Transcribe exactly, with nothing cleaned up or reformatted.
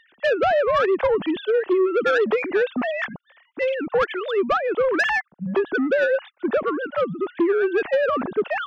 As I have already told you, sir, he was a very dangerous man. And, fortunately, by his own act, disembarrassed the government of the fears it had on his account.